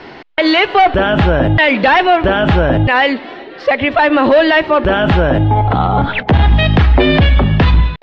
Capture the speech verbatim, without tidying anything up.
I live for Doesn't. I'll die for Doesn't. I'll sacrifice my whole life for Doesn't. Uh.